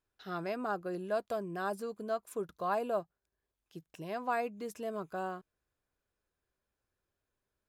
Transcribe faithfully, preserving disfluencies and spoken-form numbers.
हांवें मागयल्लो तो नाजूक नग फुटको आयलो. कितलें वायट दिसलें म्हाका.